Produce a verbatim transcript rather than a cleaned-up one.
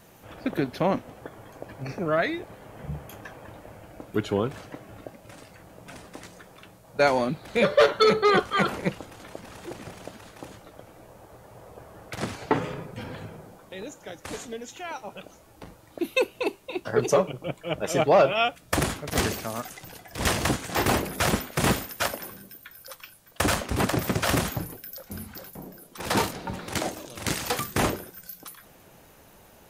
It's a good time. Right? Which one? That one. Hey, this guy's pissing in his chalice. I heard something. I see blood. That's a good taunt.